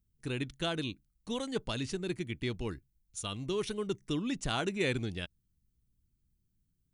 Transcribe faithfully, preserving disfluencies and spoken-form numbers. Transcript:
Credit കാഡിൽ കുറഞ്ഞ പലിശ നിരക്ക് കിട്ടിയപ്പോൾ സന്തോഷം കൊണ്ട് തുള്ളിച്ചാടുകയായിരുന്നു ഞാൻ.